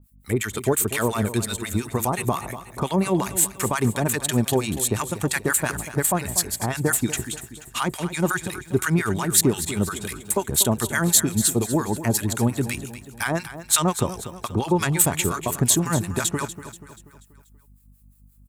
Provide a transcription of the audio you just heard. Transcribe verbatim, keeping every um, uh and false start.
Major support for Carolina Business Review provided by Colonial Life, providing benefits to employees to help them protect their family, their finances, and their futures. High Point University, the premier life skills university, focused on preparing students for the world as it is going to be. And Sunoco, a global manufacturer of consumer and industrial